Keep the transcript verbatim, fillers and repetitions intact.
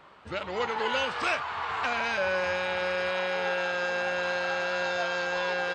Faire le relance.